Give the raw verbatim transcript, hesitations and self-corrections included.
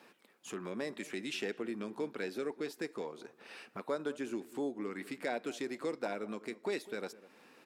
Sul momento i suoi discepoli non compresero queste cose, ma quando Gesù fu glorificato si ricordarono che questo era